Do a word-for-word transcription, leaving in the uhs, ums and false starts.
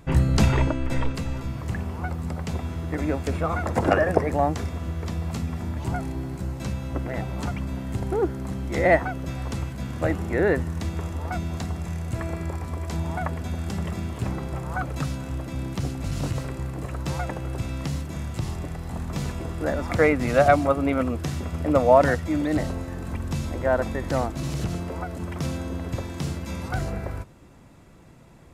Here we go, fish on. Oh, that didn't take long. Man. Whew. Yeah. Fight's good. That was crazy. That wasn't even in the water a few minutes. I got a fish on.